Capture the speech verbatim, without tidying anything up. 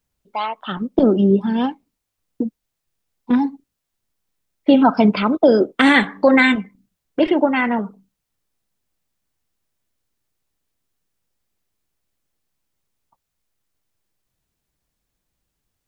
Ta thám tử gì hả? À, phim hoạt hình thám tử à, Conan. Biết phim Conan không?